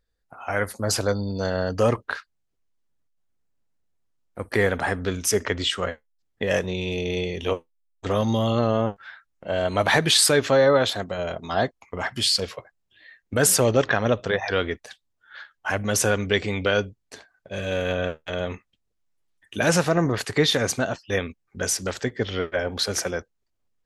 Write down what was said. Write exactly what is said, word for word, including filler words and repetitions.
عارف مثلا دارك. اوكي، انا بحب السكة دي شوية، يعني لو دراما. آه، ما بحبش الساي فاي قوي عشان ابقى معاك، ما بحبش الساي فاي. بس هو دارك عملها بطريقة حلوة جدا. بحب مثلا بريكنج باد. آه آه للأسف أنا ما بفتكرش أسماء أفلام، بس بفتكر آه، مسلسلات.